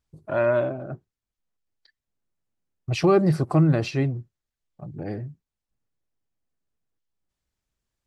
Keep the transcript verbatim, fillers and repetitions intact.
آه مش هو يا ابني في القرن العشرين ولا ايه؟